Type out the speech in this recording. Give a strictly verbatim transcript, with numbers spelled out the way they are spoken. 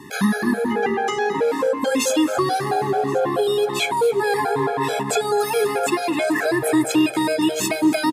我幸福后一出门，就为了家人和自己的理想打